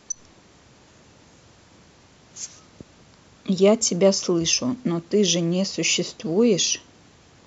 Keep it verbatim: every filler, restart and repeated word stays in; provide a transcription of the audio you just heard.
я тебя слышу но ты же не существуешь